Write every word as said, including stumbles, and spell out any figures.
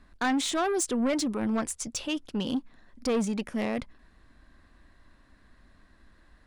"I'm sure Mister Winterbourne wants to take me," Daisy declared.